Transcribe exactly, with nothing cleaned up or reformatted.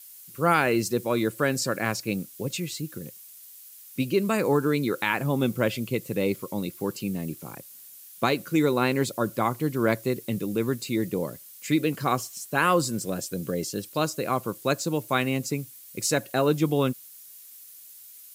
surprised if all your friends start asking, what's your secret? Begin by ordering your at-home impression kit today for only fourteen ninety-five. Bite Clear aligners are doctor-directed and delivered to your door. Treatment costs thousands less than braces, plus they offer flexible financing, accept eligible and